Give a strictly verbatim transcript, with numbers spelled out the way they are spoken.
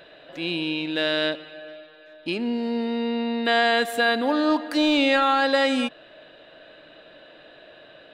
تقتيلا إنا سنلقي عليك